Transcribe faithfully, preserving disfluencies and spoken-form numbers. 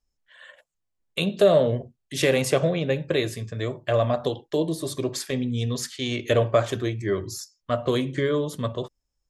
Então, gerência ruim da empresa, entendeu? Ela matou todos os grupos femininos que eram parte do e-girls. Matou e-girls, matou.